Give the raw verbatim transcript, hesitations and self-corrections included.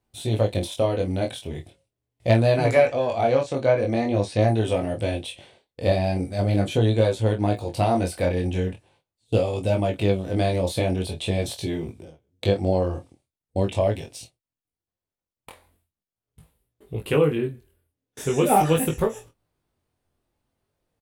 See if I can start him next week. And then I got, oh, I also got Emmanuel Sanders on our bench. And I mean, I'm sure you guys heard Michael Thomas got injured. So that might give Emmanuel Sanders a chance to get more more targets. Well, killer, dude. So what's, what's the pro?